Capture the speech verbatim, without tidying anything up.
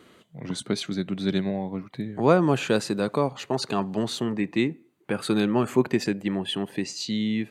Je ne sais pas si vous avez d'autres éléments à rajouter. Ouais, moi je suis assez d'accord. Je pense qu'un bon son d'été, personnellement, il faut que tu aies cette dimension festive,